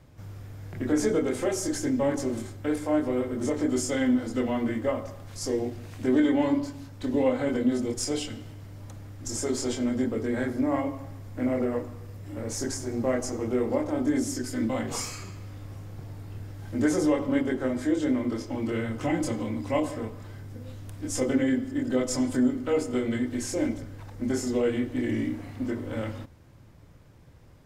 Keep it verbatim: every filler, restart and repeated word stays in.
You can see that the first sixteen bytes of F five are exactly the same as the one they got. So they really want to go ahead and use that session. It's the same session I did, but they have now another uh, sixteen bytes over there. What are these sixteen bytes? And this is what made the confusion on the, on the client side, on the Cloudflare. It suddenly it, it got something else than it sent. And this is why he, he, the, uh,